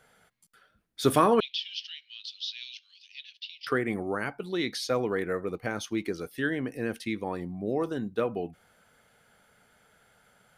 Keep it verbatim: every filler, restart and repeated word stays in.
So following two straight months of sales growth, N F T trading rapidly accelerated over the past week as Ethereum N F T volume more than doubled